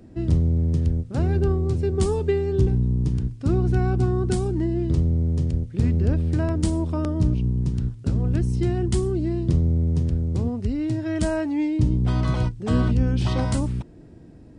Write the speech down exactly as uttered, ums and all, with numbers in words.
Wagons immobiles, tours abandonnées, plus de flammes oranges dans le ciel mouillé. On dirait la nuit des vieux châteaux.